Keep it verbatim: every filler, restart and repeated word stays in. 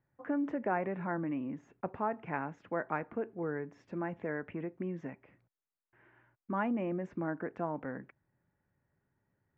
Welcome to Guided Harmonies, a podcast where I put words to my therapeutic music. My name is Margaret Dahlberg.